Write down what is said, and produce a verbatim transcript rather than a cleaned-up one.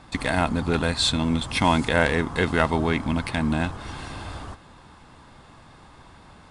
to get out nevertheless, and I'm going to try and get out every other week when I can now.